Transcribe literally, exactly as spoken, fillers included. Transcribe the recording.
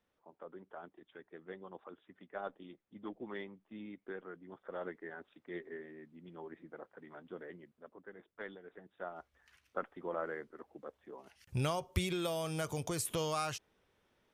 notato in tanti, cioè che vengono falsificati i documenti per dimostrare che anziché eh, di minori si tratta di maggiorenni, da poter espellere senza particolare preoccupazione. No Pillon con questo hashtag.